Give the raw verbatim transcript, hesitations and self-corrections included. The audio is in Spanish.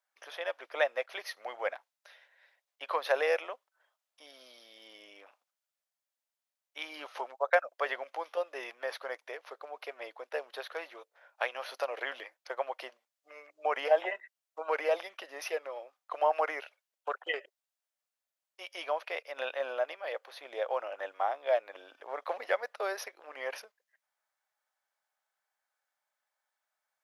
Incluso hay una película de Netflix muy buena. Y comencé a leerlo y, y fue muy bacano. Pues llegó un punto donde me desconecté, fue como que me di cuenta de muchas cosas y yo, ay no, eso es tan horrible. O sea, como que mm, moría alguien, moría alguien que yo decía, no, ¿cómo va a morir? ¿Por qué? Y, y digamos que en el, en el anime había posibilidad, bueno, en el manga, en el, bueno, ¿cómo llame todo ese universo?